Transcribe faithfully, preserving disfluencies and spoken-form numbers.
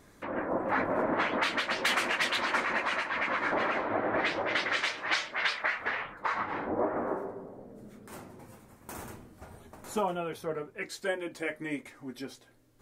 So another sort of extended technique with just